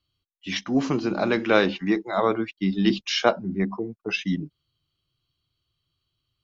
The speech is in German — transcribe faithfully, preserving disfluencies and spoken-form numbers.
Die Stufen sind alle gleich, wirken aber durch die Licht-Schatten-Wirkung verschieden.